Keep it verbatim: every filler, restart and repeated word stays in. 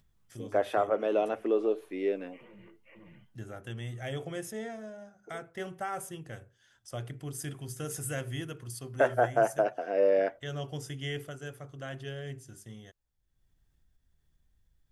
Se encaixava melhor na filosofia, né? Exatamente. Aí eu comecei a, a tentar, assim, cara. Só que por circunstâncias da vida, por sobrevivência, É. eu não consegui fazer a faculdade antes, assim.